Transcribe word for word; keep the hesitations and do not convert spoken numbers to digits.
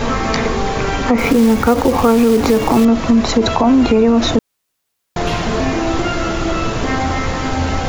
Афина, как ухаживать за комнатным цветком дерева судьбы?